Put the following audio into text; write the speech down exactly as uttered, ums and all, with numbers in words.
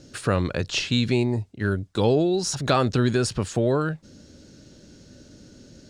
from achieving your goals. I've gone through this before.